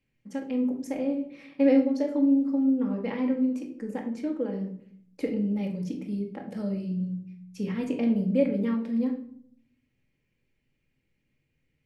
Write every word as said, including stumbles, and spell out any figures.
Chắc em cũng sẽ em em cũng sẽ không không nói với ai đâu, nhưng chị cứ dặn trước là chuyện này của chị thì tạm thời chỉ hai chị em mình biết với nhau thôi nhá.